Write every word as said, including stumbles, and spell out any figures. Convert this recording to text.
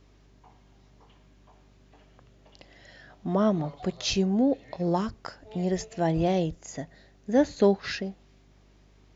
мама почему лак не растворяется засохший